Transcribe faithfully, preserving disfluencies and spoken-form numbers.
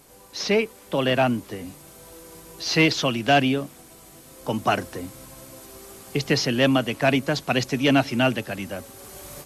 Sé tolerante, sé solidario, comparte. Este es el lema de Cáritas para este Día Nacional de Caridad.